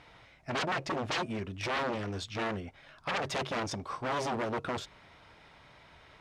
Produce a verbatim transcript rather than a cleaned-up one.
And I'd like to invite you to join me on this journey. I'm going to take you on some crazy roller coaster.